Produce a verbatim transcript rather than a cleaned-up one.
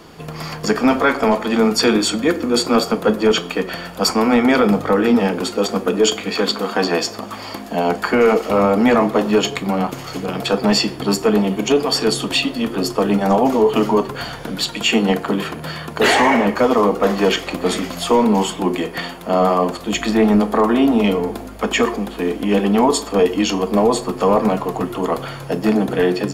Законопроектом определены цели и субъекты государственной поддержки, основные меры направления государственной поддержки сельского хозяйства. К мерам поддержки мы собираемся относить предоставление бюджетных средств, субсидий, предоставление налоговых льгот, обеспечение квалификационной и кадровой поддержки, консультационные услуги. В точке зрения направлений подчеркнуты и оленеводство, и животноводство, товарная аквакультура. Отдельный приоритет.